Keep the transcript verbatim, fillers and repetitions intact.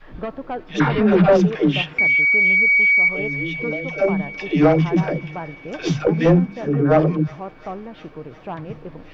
গতকাল দিকে মেহেরপুর শহরের কেশবপাড়ার একটি ভাড়া বাড়িতে অভিযান চালিয়ে ঘর তল্লাশি করে ত্রাণের এবং